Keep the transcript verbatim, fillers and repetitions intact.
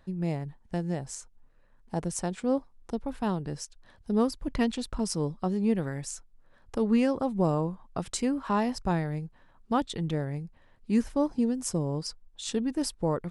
man than this, that the central, the profoundest, the most portentous puzzle of the universe, the wheel of woe of two high-aspiring, much-enduring, youthful human souls, should be the sport of